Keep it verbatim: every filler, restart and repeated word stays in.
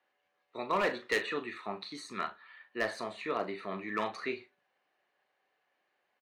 Pendant la dictature du franquisme, la censure a défendu l'entrée